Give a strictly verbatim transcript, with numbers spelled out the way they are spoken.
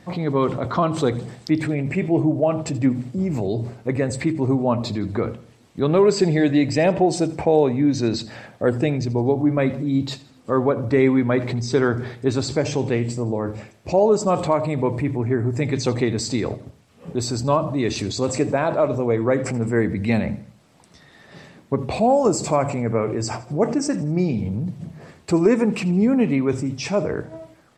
talking about a conflict between people who want to do evil against people who want to do good. You'll notice in here the examples that Paul uses are things about what we might eat or what day we might consider is a special day to the Lord. Paul is not talking about people here who think it's okay to steal. This is not the issue. So let's get that out of the way right from the very beginning. What Paul is talking about is what does it mean to live in community with each other